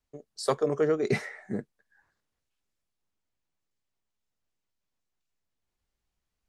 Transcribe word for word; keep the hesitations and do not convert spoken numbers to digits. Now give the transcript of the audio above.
Só que eu nunca joguei.